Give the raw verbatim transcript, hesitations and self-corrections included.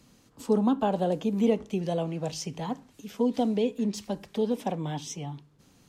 Formà part de l'equip directiu de la universitat i fou també inspector de farmàcia.